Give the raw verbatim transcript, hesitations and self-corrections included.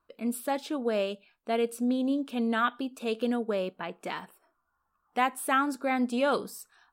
in such a way that its meaning cannot be taken away by death. That sounds grandiose,